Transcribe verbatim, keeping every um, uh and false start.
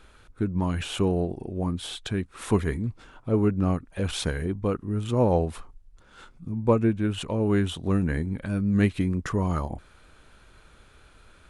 Could my soul once take footing, I would not essay, but resolve. But it is always learning and making trial.